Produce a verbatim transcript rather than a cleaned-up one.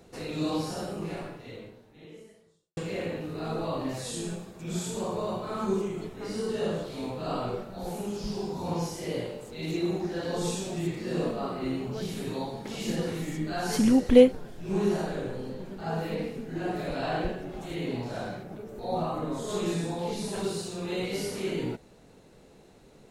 Seigneur, ça nous caractère. Mais laissez on peut avoir, bien sûr, nous sont encore inconnus. Les auteurs qui en parlent en font toujours grand mystère et déroulent l'attention du lecteur par des mots différents qui s'attribuent à s'il vous plaît. Nous les appellerons avec la cabale élémentale, en rappelant soigneusement qu'ils sont aussi nommés esprits.